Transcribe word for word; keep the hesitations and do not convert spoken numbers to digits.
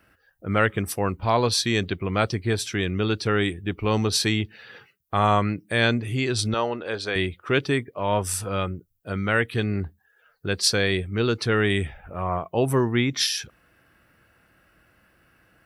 American foreign policy and diplomatic history and military diplomacy. Um, and he is known as a critic of um, American, let's say, military uh, overreach.